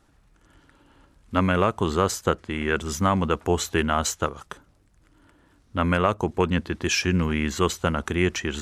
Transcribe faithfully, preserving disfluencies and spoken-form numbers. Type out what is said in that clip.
Nama je lako zastati jer znamo da postoji nastavak. Nama je lako podnijeti tišinu i izostanak riječi jer